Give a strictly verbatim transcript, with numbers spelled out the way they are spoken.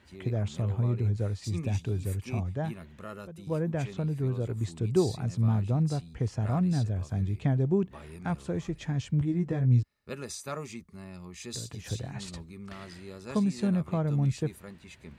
که در سالهای دو هزار و سیزده تا دو هزار و چهارده و دوباره در سال دو هزار و بیست و دو از مردان و پسران نظرسنجی کرده بود، افزایش چشمگیری در میزان داده شده است. کمیسیون کار منصف